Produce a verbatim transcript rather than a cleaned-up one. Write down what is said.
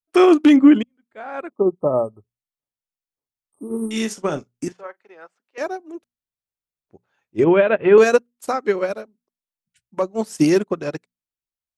Então os pingolim do cara, coitado. Isso, mano. Isso é uma criança que era muito pô, eu era eu era, sabe, eu era bagunceiro quando era